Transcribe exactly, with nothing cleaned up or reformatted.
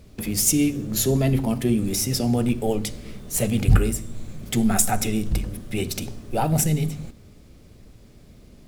If you see so many countries, you will see somebody hold seven degrees, two master, three PhD. You haven't seen it?